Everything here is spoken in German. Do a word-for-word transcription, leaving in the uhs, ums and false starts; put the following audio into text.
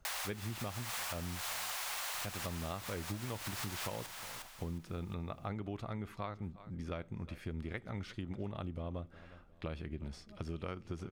Werde ich nicht machen. Ähm, ich hatte dann nach bei Google noch ein bisschen geschaut und äh, Angebote angefragt und die Seiten und die Firmen direkt angeschrieben, ohne Alibaba. Gleiche Ergebnis. Also da, das